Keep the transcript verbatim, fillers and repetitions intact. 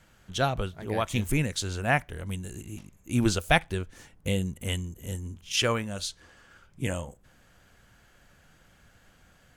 job. Joaquin you. Phoenix as an actor. I mean, he, he was effective in in in showing us, you know,